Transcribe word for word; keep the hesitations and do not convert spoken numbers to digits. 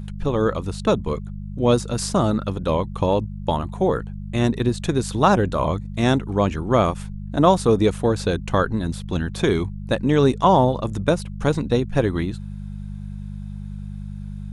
pillar of the stud book, was a son of a dog called Bonaccord, and it is to this latter dog and Roger Ruff, and also the aforesaid Tartan and Splinter two, that nearly all of the best present-day pedigrees